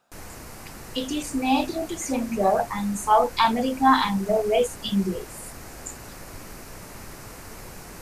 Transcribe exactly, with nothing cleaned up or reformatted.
It is native to Central and South America and the West Indies.